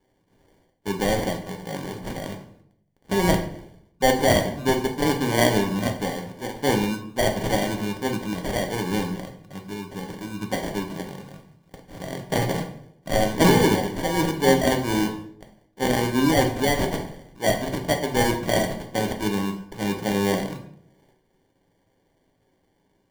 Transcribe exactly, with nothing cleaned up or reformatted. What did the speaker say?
The bad actors that was there. You know, that, that, the, the place we had is not that, that thing, that, that, that, that, that, that, that, that, that,